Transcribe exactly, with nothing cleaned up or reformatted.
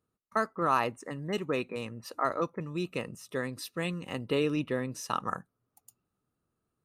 Park rides and Midway games are open weekends during spring and daily during summer.